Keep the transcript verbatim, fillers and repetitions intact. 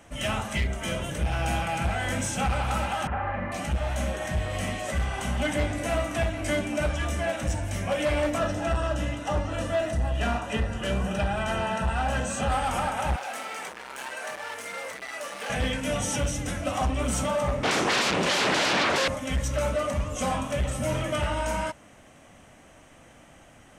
Ja, ik wil dansen. Je kunt wel denken dat je bent, maar jij mag wel die andere bent. Ja, ik wil dansen. De ene zus, de andere schoon. Niks cadeau, zal niks voor je maken.